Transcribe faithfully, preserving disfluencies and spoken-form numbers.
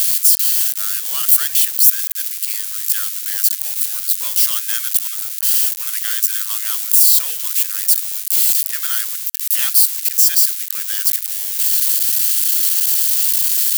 uh, and a lot of friendships that, that began right there on the basketball court as well. Sean Nemitz, one of the one of the guys that I hung out with so much in high school. Him and I would absolutely consistently play basketball